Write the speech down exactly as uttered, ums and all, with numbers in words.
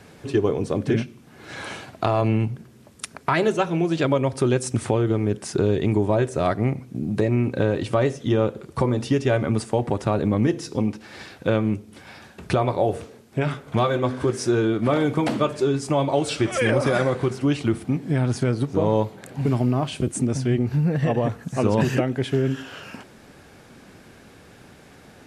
hier bei uns am Tisch. Ja. Ähm, eine Sache muss ich aber noch zur letzten Folge mit äh, Ingo Wald sagen, denn äh, ich weiß, ihr kommentiert ja im M S V-Portal immer mit und ähm, klar, mach auf. Ja. Marvin macht kurz, äh, Marvin kommt grad, äh, ist noch am Ausschwitzen, er muss ja einmal kurz durchlüften. Ja, das wäre super. So. Ich bin noch am Nachschwitzen, deswegen, aber alles so. Gut, danke schön.